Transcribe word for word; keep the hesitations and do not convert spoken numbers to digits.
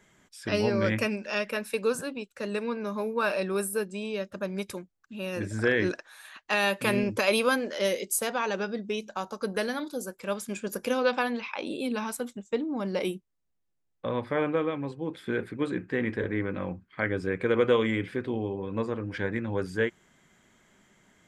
بس المهم ايوه، ايه. كان آه، كان في جزء بيتكلموا ان هو الوزة دي تبنته هي. ازاي؟ ال- آه، كان مم. تقريبا آه، اتساب على باب البيت، اعتقد ده اللي انا متذكراه، بس مش متذكره هو ده فعلا الحقيقي اللي حصل في الفيلم ولا ايه. اه فعلا، لا لا مظبوط، في في الجزء الثاني تقريبا او حاجه زي كده بداوا يلفتوا نظر المشاهدين هو ازاي